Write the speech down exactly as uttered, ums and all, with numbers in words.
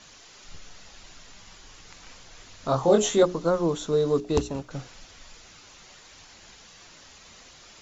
А хочешь я покажу своего песенка?